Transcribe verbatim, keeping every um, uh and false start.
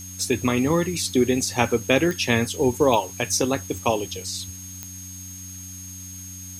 that minority students have a better chance overall at selective colleges.